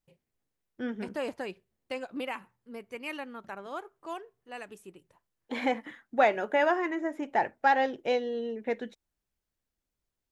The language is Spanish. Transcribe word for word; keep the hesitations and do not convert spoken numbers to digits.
Ujú. Estoy, estoy. Tengo, mira, me tenía el anotador con la lapicita. Bueno, ¿qué vas a necesitar para el, el fettuccine?